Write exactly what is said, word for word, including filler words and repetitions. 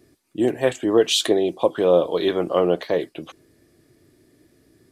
You don't have to be rich, skinny, popular, or even own a cape to